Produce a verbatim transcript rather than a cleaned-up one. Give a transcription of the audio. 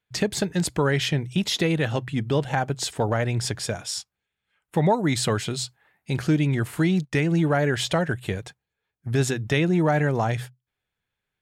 tips and inspiration each day to help you build habits for writing success. For more resources, including your free Daily Writer Starter Kit, visit daily writer life